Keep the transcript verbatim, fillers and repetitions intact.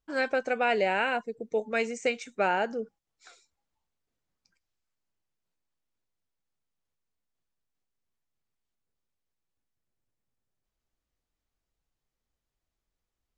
Né, para trabalhar, fica um pouco mais incentivado.